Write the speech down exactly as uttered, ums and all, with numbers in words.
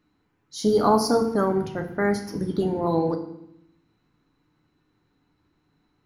She also filmed her first leading role.